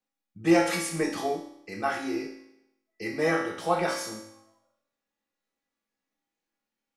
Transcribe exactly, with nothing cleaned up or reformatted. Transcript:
Béatrice Métro est mariée et mère de trois garçons.